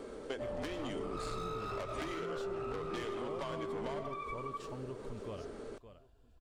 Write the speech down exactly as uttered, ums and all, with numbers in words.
venues or theaters where they will find its mark.